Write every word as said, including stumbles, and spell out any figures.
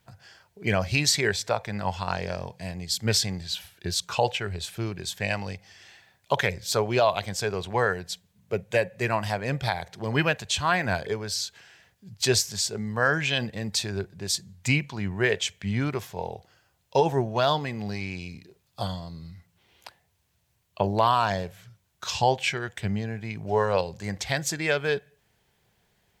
You know, he's here stuck in Ohio, and he's missing his his culture, his food, his family. Okay, so we all I can say those words, but that they don't have impact. When we went to China, it was just this immersion into the, this deeply rich, beautiful, overwhelmingly um, alive culture, community, world. The intensity of it,